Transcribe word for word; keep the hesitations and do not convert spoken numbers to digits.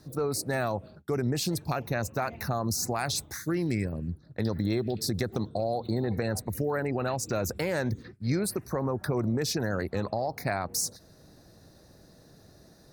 those now. Go to missionspodcast.com slash premium, and you'll be able to get them all in advance before anyone else does. And use the promo code missionary in all caps.